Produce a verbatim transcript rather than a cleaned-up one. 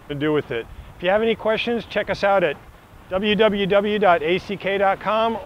to do with it. If you have any questions, check us out at w w w dot a c k dot com